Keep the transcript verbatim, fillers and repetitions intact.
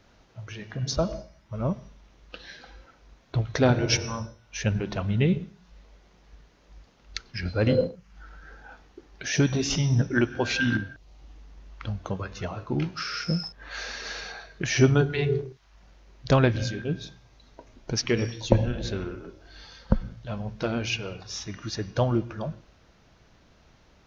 Objet comme ça, voilà. Donc là, le chemin, je viens de le terminer. Je valide. Je dessine le profil, donc on va dire à gauche. Je me mets dans la visionneuse, parce que la visionneuse, euh, l'avantage, c'est que vous êtes dans le plan.